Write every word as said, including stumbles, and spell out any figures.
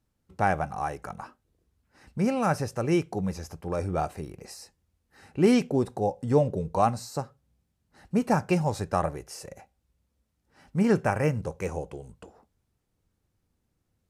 päivän aikana? Millaisesta liikkumisesta tulee hyvä fiilis? Liikuitko jonkun kanssa? Mitä kehosi tarvitsee? Miltä rento keho tuntuu?